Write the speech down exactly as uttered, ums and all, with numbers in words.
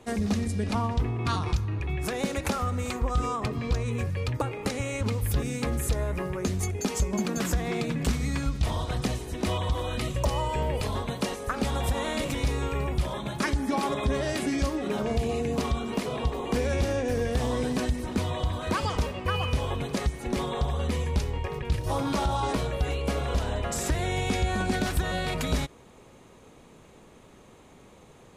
Enemies may come, ah. They may call me one way, but they will flee in seven ways. So I'm gonna thank you for my testimony. Oh, for my testimony. I'm gonna thank you. For my I'm gonna praise you. Hey. For my testimony. Come on, come on. For my testimony. Oh Lord, say I'm gonna thank you.